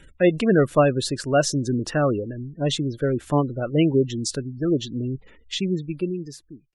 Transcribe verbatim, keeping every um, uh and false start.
I had given her five or six lessons in Italian, and as she was very fond of that language and studied diligently, she was beginning to speak.